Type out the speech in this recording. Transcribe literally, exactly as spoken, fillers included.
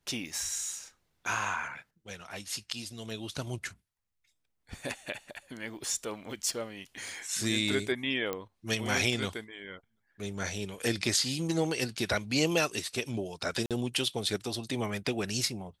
Kiss. Ah, bueno, ahí sí Kiss no me gusta mucho. Me gustó mucho a mí. Muy Sí, entretenido, me muy imagino, entretenido. me imagino. El que sí, no me- el que también me, ha- es que en Bogotá ha tenido muchos conciertos últimamente buenísimos.